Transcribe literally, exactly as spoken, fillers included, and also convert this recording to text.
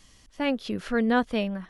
Thank you for nothing.